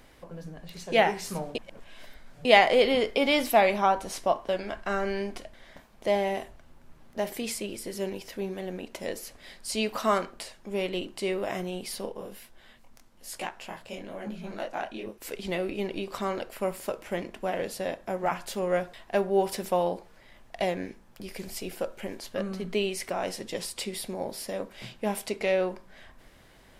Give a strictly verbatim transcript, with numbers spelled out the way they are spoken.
Isn't it? As you said, yeah. really small. Yeah, it is, it is very hard to spot them, and their their faeces is only three millimetres, so you can't really do any sort of scat tracking or anything mm-hmm. like that. You you know you you can't look for a footprint, whereas a, a rat or a, a water vole, um, you can see footprints, but mm. these guys are just too small, so you have to go